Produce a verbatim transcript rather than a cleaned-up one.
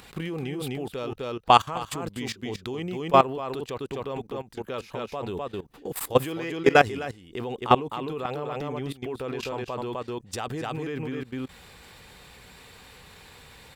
প্রিয় news portal পাহাড় চব্বিশ ও দৈনিক পার্বত্য চট্টগ্রাম পত্রিকার সম্পাদক ফজলে এলাহি এবং আলোকিত রাঙামাটি নিউজ পোর্টালের সম্পাদক জাভেদ নূরের বিরুদ্ধে